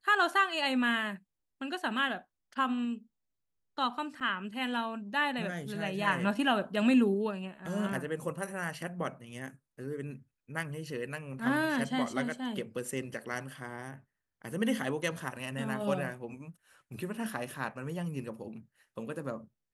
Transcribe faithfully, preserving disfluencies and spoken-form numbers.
ถ้าเราสร้าง เอ ไอ มามันก็สามารถแบบทำตอบคำถามแทนเราได้อะไรใช่แบบหใช่ลายๆอใช่ ย่างเนาะที่เราแบบยังไม่รู้อย่างเงี้ยอ่าเอออาจจะเป็นคนพัฒนาแชทบอทอย่างเงี้ยเออเป็นนั่งเฉยๆนั่งอ่าทำแชทใช่บอทแล้วก็ใช่ใช่เก็บเปอร์เซ็นต์จากร้านค้าอาจจะไม่ได้ขายโปรแกรมขาดไงในเออนาคตอะผมผมคิดว่าถ้าขายขาดมันไม่ยั่งยืนกับผมผมก็จะแบบ